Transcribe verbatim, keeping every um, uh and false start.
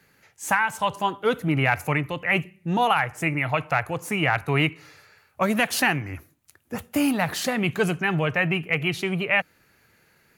száz hatvanöt milliárd forintot egy maláj cégnél hagyták ott Szijjártóik, akiknek semmi, de tényleg semmi közük nem volt eddig egészségügyi el...